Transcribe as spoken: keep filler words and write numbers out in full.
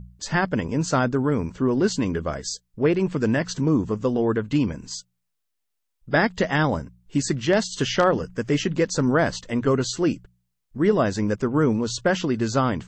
happening inside the room through a listening device, waiting for the next move of the Lord of Demons. Back to Alan, he suggests to Charlotte that they should get some rest and go to sleep, realizing that the room was specially designed